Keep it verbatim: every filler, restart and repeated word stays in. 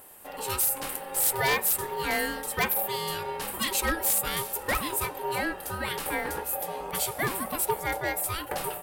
Juste sois furieuse, sois fine, des choses simples, pas des opinions trop intenses. Je sais pas vous, qu'est-ce que vous en pensez?